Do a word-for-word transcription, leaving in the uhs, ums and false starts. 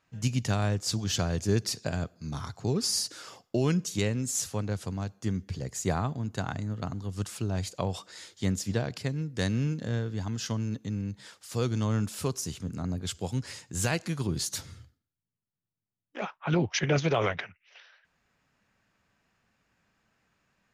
digital zugeschaltet äh, Markus und Jens von der Firma Dimplex. Ja, und der eine oder andere wird vielleicht auch Jens wiedererkennen, denn äh, wir haben schon in Folge neunundvierzig miteinander gesprochen. Seid gegrüßt. Ja, hallo, schön, dass wir da sein können.